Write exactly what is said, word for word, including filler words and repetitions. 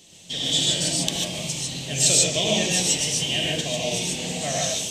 And so the bone density and the total are